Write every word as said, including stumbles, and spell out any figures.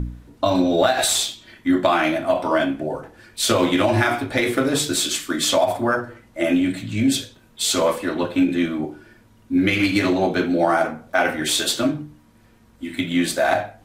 unless you're buying an upper end board. So you don't have to pay for this. This is free software and you could use it. So if you're looking to maybe get a little bit more out of, out of your system, you could use that.